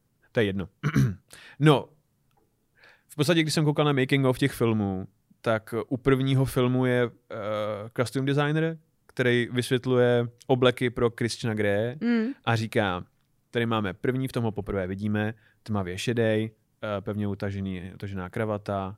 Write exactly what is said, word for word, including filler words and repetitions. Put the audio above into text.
To je jedno. No, v podstatě, když jsem koukal na making of těch filmů, tak u prvního filmu je uh, costume designer, který vysvětluje obleky pro Christiana Greje mm. a říká, tady máme první, v tom ho poprvé vidíme, tmavě šedej, uh, pevně utažený, utažená kravata,